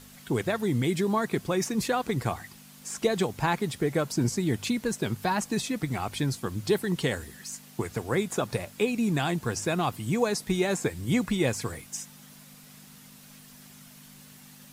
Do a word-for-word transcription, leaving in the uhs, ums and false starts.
with every major marketplace and shopping cart. Schedule package pickups and see your cheapest and fastest shipping options from different carriers, with the rates up to eighty-nine percent off U S P S and U P S rates.